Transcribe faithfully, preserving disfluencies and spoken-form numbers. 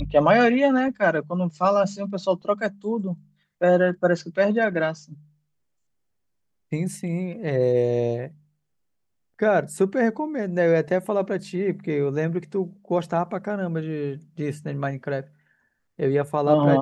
Que a maioria, né, cara, quando fala assim, o pessoal troca tudo, pera- parece que perde a graça. Sim, sim. É... Cara, super recomendo, né? Eu ia até falar pra ti, porque eu lembro que tu gostava pra caramba de, disso, né, de Minecraft. Eu ia falar pra Aham.